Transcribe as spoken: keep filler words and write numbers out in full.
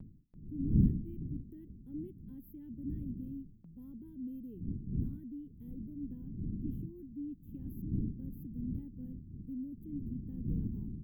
कुमार दे पुत्तर अमित आसेआ बनाई गई बाबा मेरे नां दी एल्बम दा किशोर दी छियासवीं बरसगंढै पर विमोचन कीता गया हा।